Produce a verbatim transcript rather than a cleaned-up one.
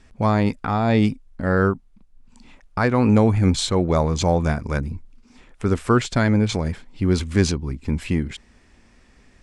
Why, I, er, I don't know him so well as all that, Letty. For the first time in his life, he was visibly confused.